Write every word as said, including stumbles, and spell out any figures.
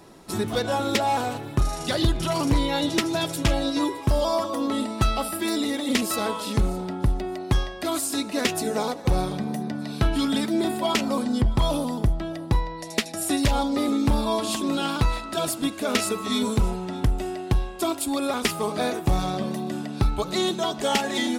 Sleeper than lie. Yeah, you draw me and you left when you hold me. I feel it inside you. Don't see get it rapper. You leave me for lonely boy. See I'm emotional just because of you. Touch will last forever, but it don't carry